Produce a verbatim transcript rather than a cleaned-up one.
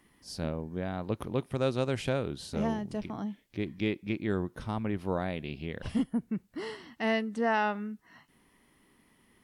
So yeah, look look for those other shows. So yeah, definitely. Get get get your comedy variety here. And um,